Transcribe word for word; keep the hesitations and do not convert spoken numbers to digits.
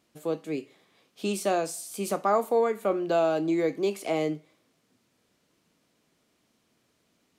foot three. He's a he's a power forward from the New York Knicks, and